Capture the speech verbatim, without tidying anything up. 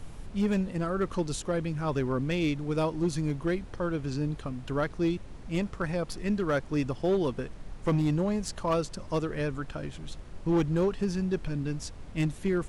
even an article describing how they were made without losing a great part of his income directly and perhaps indirectly the whole of it from the annoyance caused to other advertisers who would note his independence and fear